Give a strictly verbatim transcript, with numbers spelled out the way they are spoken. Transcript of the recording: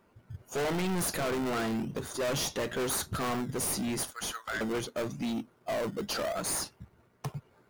Forming a scouting line, the flush deckers combed the seas for survivors of the albatross.